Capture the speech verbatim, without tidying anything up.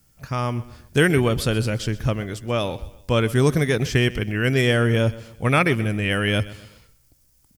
com. Their new website is actually coming as well. But if you're looking to get in shape and you're in the area, or not even in the area,